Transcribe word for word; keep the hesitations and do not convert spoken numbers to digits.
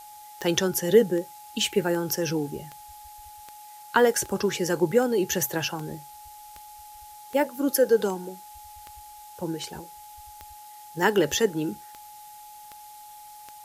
tańczące ryby i śpiewające żółwie. Alex poczuł się zagubiony i przestraszony. Jak wrócę do domu? Pomyślał. Nagle przed nim